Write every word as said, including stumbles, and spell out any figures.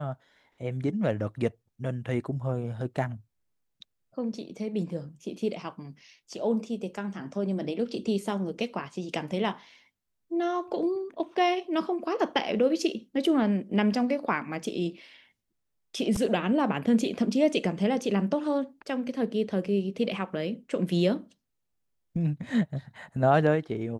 Ờ, em dính vào đợt dịch nên thi cũng hơi hơi căng. Không, chị thấy bình thường, chị thi đại học, chị ôn thi thì căng thẳng thôi, nhưng mà đến lúc chị thi xong rồi kết quả chị chỉ cảm thấy là nó cũng ok, nó không quá là tệ đối với chị, nói chung là nằm trong cái khoảng mà chị chị dự đoán là bản thân chị, thậm chí là chị cảm thấy là chị làm tốt hơn trong cái thời kỳ thời kỳ thi đại học đấy, trộm vía. Nói với chị một